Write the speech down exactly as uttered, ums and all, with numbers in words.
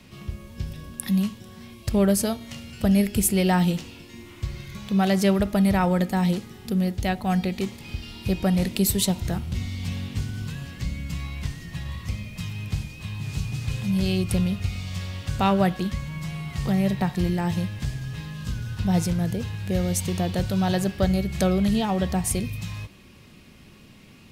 आणि थोडंसं पनीर किसलेलं आहे. तुम्हाला जेवढं पनीर आवडतं आहे तुम्ही त्या क्वांटिटीत हे पनीर किसू शकता. हे इथे मी पाववाटी पनीर टाकलेलं आहे भाजीमध्ये व्यवस्थित. आता तुम्हाला जर पनीर तळूनही आवडत असेल